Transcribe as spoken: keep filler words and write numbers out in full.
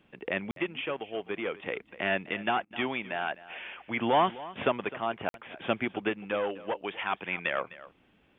and we didn't show the whole videotape. And in not doing that, we lost some of the context. Some people didn't know what was happening there.